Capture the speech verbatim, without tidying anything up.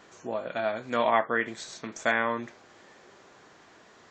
what, uh, no operating system found.